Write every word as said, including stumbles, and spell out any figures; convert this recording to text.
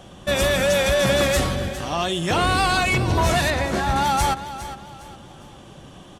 Ay, ay, morena.